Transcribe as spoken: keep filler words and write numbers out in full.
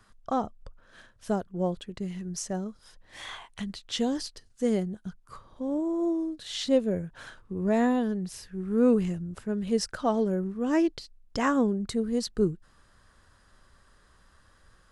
up, thought Walter to himself, and just then a cold shiver ran through him from his collar right down to his boot.